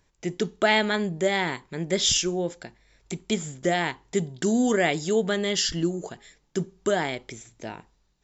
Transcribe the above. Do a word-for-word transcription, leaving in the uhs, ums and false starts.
Ты тупая манда, мандашовка. Ты пизда, ты дура, ебаная шлюха, тупая пизда.